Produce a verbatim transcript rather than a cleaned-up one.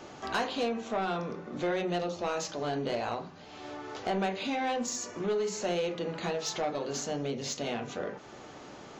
I came from very middle-class Glendale, and my parents really saved and kind of struggled to send me to Stanford.